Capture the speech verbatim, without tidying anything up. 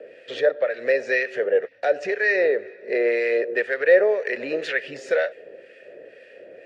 social para el mes de febrero. Al cierre eh, de febrero, el I M S S registra